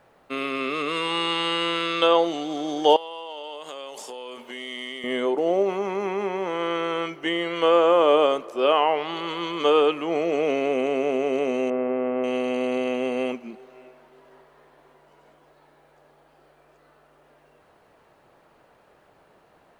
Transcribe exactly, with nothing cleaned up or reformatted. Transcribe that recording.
إن الله خبير بما تعملون.